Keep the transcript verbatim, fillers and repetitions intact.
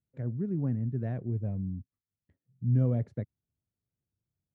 I really went into that with, um, no expect